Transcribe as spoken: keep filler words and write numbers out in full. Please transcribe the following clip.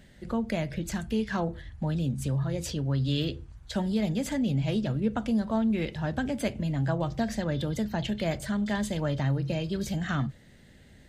高嘅決策機構每年召開一次會議。從二零一七年起，由於北京嘅干預，台北一直未能夠獲得世衛組織發出嘅參加世衛大會嘅邀請函。